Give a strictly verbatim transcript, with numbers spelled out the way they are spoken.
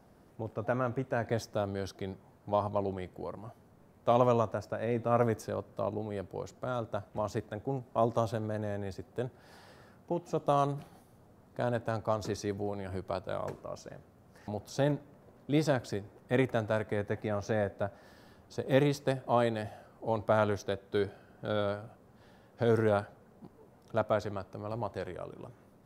Mutta tämän pitää kestää myöskin vahva lumikuorma. Talvella tästä ei tarvitse ottaa lumia pois päältä, vaan sitten kun altaaseen menee, niin sitten putsataan, käännetään kansi sivuun ja hypätään altaaseen. Mutta sen lisäksi erittäin tärkeä tekijä on se, että se eristeaine on päällystetty höyryä läpäisemättömällä materiaalilla.